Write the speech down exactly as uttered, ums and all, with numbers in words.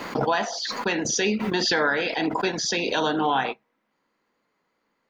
West Quincy, Missouri, and Quincy, Illinois.